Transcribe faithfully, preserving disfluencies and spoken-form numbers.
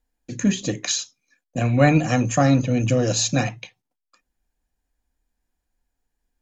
acoustics than when I'm trying to enjoy a snack.